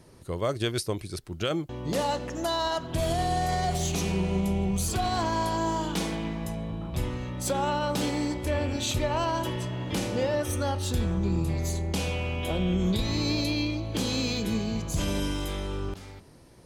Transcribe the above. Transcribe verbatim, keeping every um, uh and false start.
gdzie wystąpi zespół Dżem. Jak na deszczu za cały ten świat nie znaczy nic, a nic.